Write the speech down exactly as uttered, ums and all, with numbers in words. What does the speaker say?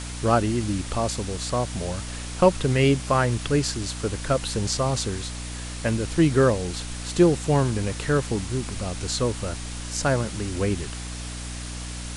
Roddy, the possible sophomore, helped to make fine places for the cups and saucers, and the three girls, still formed in a careful group about the sofa, silently waited.